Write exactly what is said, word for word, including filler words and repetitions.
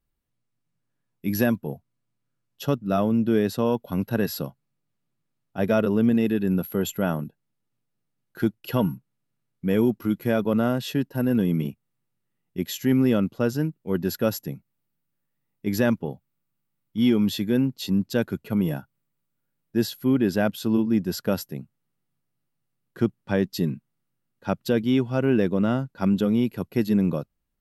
Example, 첫 라운드에서 광탈했어. I got eliminated in the first round. 극혐, 매우 불쾌하거나 싫다는 의미. Extremely unpleasant or disgusting. Example, 이 음식은 진짜 극혐이야. This food is absolutely disgusting. 급발진, 갑자기 화를 내거나 감정이 격해지는 것.